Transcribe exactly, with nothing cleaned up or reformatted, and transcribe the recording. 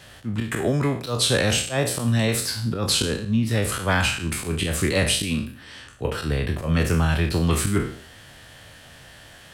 publieke omroep dat ze er spijt van heeft dat ze niet heeft gewaarschuwd voor Jeffrey Epstein. Kort geleden kwam met hem aan rit onder vuur.